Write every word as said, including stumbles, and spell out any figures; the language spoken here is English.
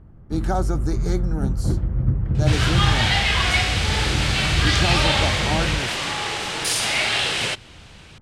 because of the ignorance that is in them, because of the hardness